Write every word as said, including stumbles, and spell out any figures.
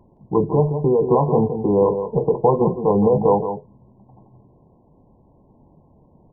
Would this be a glockenspiel if it wasn't so metal?